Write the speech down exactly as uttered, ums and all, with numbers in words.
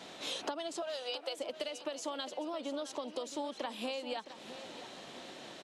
También hay sobrevivientes, tres personas. Uno de ellos nos contó su tragedia.